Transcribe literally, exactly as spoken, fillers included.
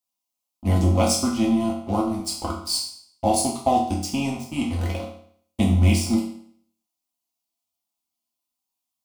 near the West Virginia Ordnance Works, also called the T N T area, in Mason